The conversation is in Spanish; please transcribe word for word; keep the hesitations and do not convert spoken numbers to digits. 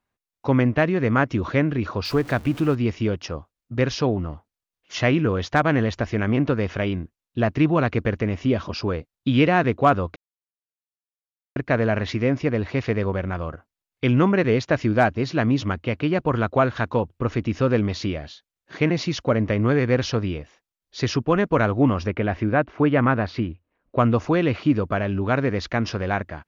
Comentario de Matthew Henry Josué capítulo dieciocho, verso uno. Shiloh estaba en el estacionamiento de Efraín, la tribu a la que pertenecía Josué, y era adecuado que cerca de la residencia del jefe de gobernador. El nombre de esta ciudad es la misma que aquella por la cual Jacob profetizó del Mesías. Génesis cuarenta y nueve verso diez. Se supone por algunos de que la ciudad fue llamada así, cuando fue elegido para el lugar de descanso del arca,